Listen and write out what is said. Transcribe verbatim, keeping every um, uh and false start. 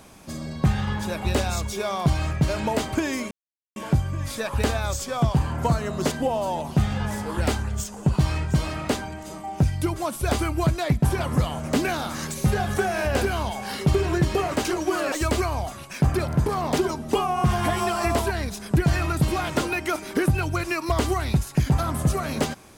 Check it out, y'all. M O P. Check it out, y'all. Fireman Squad. The one seven one eight terror. Nine seven. Dawn. Billy Berkowitz. You're wrong. The bomb. The bomb. Ain't nothing changed. The illest platinum nigga is nowhere near my range. I'm strange.